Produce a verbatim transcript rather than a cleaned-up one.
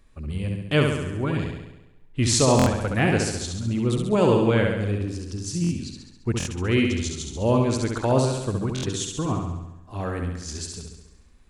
on me in every way. He saw my fanaticism, and he was well aware that it is a disease which rages as long as the causes from which it is sprung are in existence.